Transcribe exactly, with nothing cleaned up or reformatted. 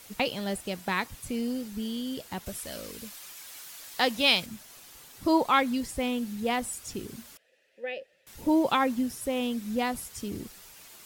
Right, and let's get back to the episode. Again, who are you saying yes to? Right. Who are you saying yes to?